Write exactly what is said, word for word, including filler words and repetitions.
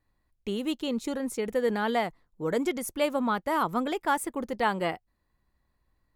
டிவிக்கு இன்சூரன்ஸ் எடுத்ததுனால உடைஞ்ச டிஸ்ப்ளேவ மாத்த அவங்களே காசு கொடுத்துட்டாங்க.